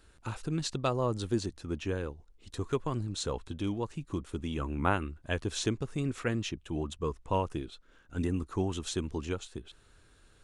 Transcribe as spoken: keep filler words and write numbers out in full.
After Mister Ballard's visit to the jail, he took upon himself to do what he could for the young man, out of sympathy and friendship towards both parties, and in the cause of simple justice.